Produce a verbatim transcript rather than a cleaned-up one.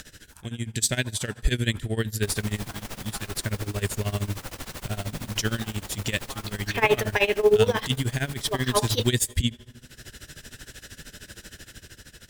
when you decided to start pivoting towards this, I mean, you said it's kind of a lifelong um, journey to get to where you are. Um, did you have experiences with people?